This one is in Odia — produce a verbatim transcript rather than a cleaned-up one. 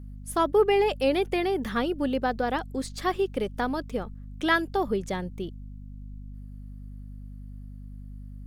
ସବୁବେଳେ ଏଣେତେଣେ ଧାଇଁ ବୁଲିବା ଦ୍ୱାରା ଉତ୍ସାହୀ କ୍ରେତା ମଧ୍ୟ କ୍ଳାନ୍ତ ହୋଇଯାନ୍ତି ।